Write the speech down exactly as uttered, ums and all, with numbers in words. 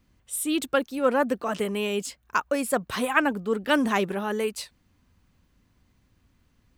Seat पर कियो रद्द कऽ देने अछि आ ओहिसँ भयानक दुर्गन्ध आबि रहल अछि।